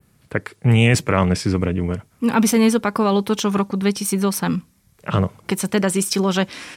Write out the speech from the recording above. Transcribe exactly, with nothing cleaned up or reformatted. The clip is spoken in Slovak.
tak nie je správne si zobrať úver. No, aby sa nezopakovalo to, čo v roku dvetisícosem. Áno. Keď sa teda zistilo, že